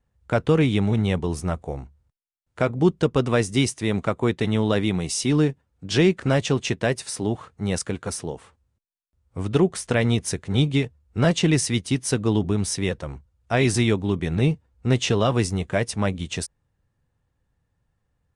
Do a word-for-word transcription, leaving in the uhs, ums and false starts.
который ему не был знаком. Как будто под воздействием какой-то неуловимой силы, Джейк начал читать вслух несколько слов. Вдруг страницы книги начали светиться голубым светом, а из ее глубины начала возникать магическая